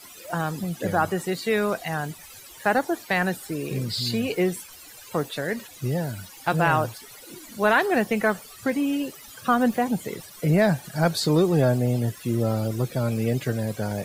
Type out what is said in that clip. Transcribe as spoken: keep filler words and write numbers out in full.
um, about this issue. And Fed Up with Fantasy, mm-hmm. she is tortured yeah. about yeah. what I'm going to think are pretty common fantasies. Yeah, absolutely. I mean, if you uh, look on the internet, uh,